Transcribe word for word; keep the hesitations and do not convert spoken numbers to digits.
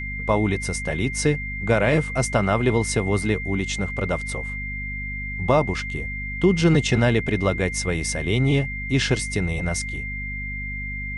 По улице столицы Гараев останавливался возле уличных продавцов. Бабушки тут же начинали предлагать свои соленья и шерстяные носки.